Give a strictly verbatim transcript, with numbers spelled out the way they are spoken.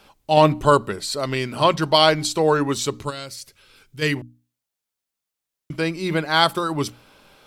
on purpose. I mean, Hunter Biden's story was suppressed. They thing even after it was